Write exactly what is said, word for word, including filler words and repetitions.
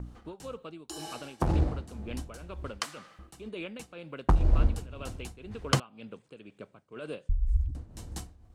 ஒவ்வொரு பதிவுக்கும் அதனை உறுதிப்படுத்தும் எண் வழங்கப்படும் என்றும் இந்த எண்ணை பயன்படுத்தி பதிவு நிலவரத்தை தெரிந்து கொள்ளலாம் என்றும் தெரிவிக்கப்பட்டுள்ளது.